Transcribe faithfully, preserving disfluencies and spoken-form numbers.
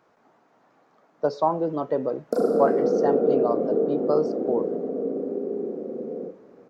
The song is notable for its sampling of the People's Court.